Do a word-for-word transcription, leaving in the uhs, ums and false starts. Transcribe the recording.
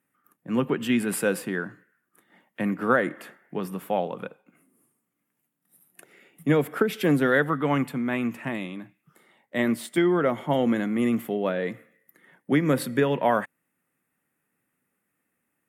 And look what Jesus says here. And great was the fall of it. You know, if Christians are ever going to maintain and steward a home in a meaningful way, we must build our